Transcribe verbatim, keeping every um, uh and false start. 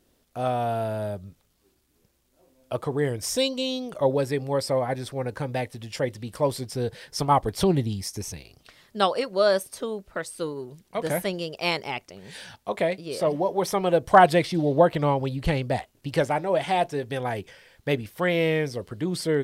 uh, a career in singing, or was it more so I just want to come back to Detroit to be closer to some opportunities to sing? No, it was to pursue okay. the singing and acting. Okay. Yeah. So what were some of the projects you were working on when you came back? Because I know it had to have been like maybe friends or producers.